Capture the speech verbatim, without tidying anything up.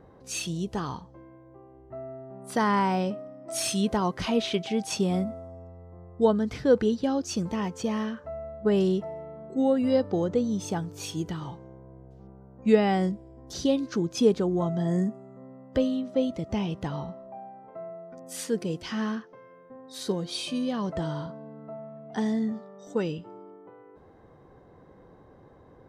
祈祷。在祈祷开始之前，我们特别邀请大家为郭约伯的意向祈祷，愿天主借着我们卑微的代祷，赐给他所需要的恩惠。